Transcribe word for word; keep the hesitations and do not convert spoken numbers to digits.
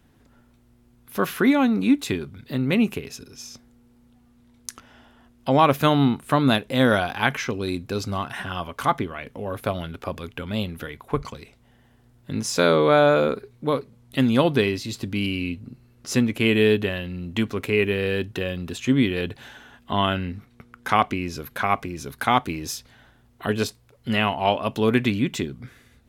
for free on YouTube in many cases. A lot of film from that era actually does not have a copyright or fell into public domain very quickly. And so, uh, what in the old days used to be syndicated and duplicated and distributed on copies of copies of copies are just now all uploaded to YouTube.